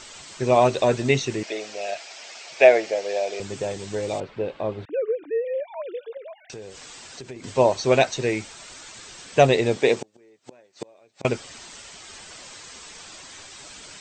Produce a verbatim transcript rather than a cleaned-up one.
Because I'd, I'd initially been there very, very early in the game and realised that I was to, to beat the boss. So I'd actually done it in a bit of a weird way. So I kind of